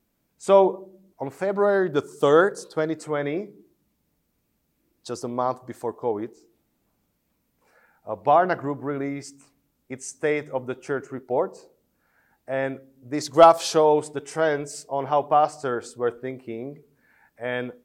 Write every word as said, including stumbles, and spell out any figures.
So on February the third, twenty twenty, just a month before COVID, uh, Barna Group released its State of the Church report. And this graph shows the trends on how pastors were thinking and